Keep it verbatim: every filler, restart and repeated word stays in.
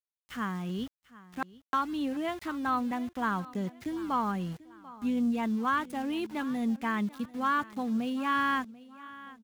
ไขเพราะมีเรื่องทำนองดังกล่าวเกิดขึ้นบ่อยยืนยันว่าจะรีบดำเนินการคิดว่าคงไม่ยาก